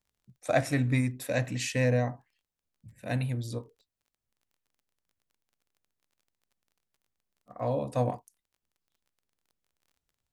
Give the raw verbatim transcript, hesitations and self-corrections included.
في اكل البيت، في اكل الشارع، في انهي بالظبط؟ اه طبعا.